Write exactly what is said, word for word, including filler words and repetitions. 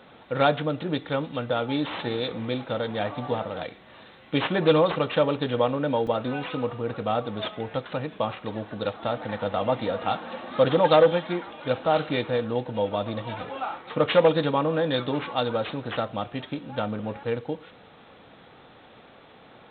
राज्य मंत्री विक्रम मंडावी से मिलकर न्याय की गुहार लगाई। पिछले दिनों सुरक्षा बल के जवानों ने माओवादियों से मुठभेड़ के बाद विस्फोटक सहित पांच लोगों को गिरफ्तार करने का दावा किया था। परिजनों का आरोप है कि गिरफ्तार किए गए लोग माओवादी नहीं हैं। सुरक्षा बल के जवानों ने निर्दोष आदिवासियों के साथ मारपीट की। ग्रामीण मुठभेड़ को